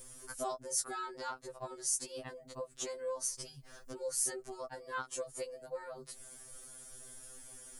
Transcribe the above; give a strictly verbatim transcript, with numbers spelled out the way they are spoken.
I thought this grand act of honesty and of generosity the most simple and natural thing in the world.